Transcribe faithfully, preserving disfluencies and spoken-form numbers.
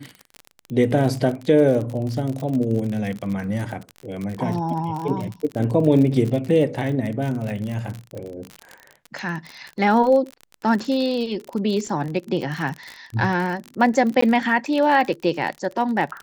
data structure โครงสร้างข้อมูลอะไรประมาณเนี้ยครับเออมันอ๋ก็ขึ้นเออ ฐานข้อมูลมีกี่ประเภทไทป์ไหนบ้างอะไรเงี้ยครับเออค่ะแล้วตอนที่คุณบีสอนเด็กๆอะค่ะอ่ามันจำเป็นไหมคะที่ว่าเด็กๆอะจะต้องแบบ